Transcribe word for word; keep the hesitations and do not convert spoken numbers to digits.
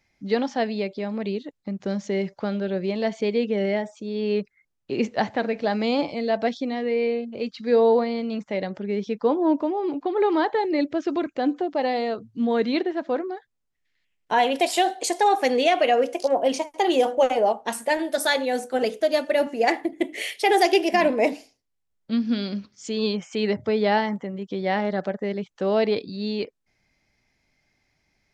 yo no sabía que iba a morir, entonces cuando lo vi en la serie quedé así, y hasta reclamé en la página de H B O en Instagram, porque dije, ¿cómo, cómo, cómo lo matan? Él pasó por tanto para morir de esa forma. Ay, viste, yo, yo estaba ofendida, pero viste como él ya está el videojuego, hace tantos años, con la historia propia, ya no sé a qué quejarme. Ujú, sí, sí, después ya entendí que ya era parte de la historia y